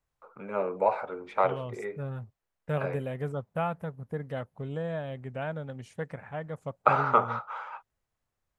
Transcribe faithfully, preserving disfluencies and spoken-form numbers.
عندنا البحر مش عارف خلاص ايه. تمام. تاخد اي. الأجازة بتاعتك وترجع الكلية. يا جدعان أنا مش فاكر حاجة، فكروني بقى.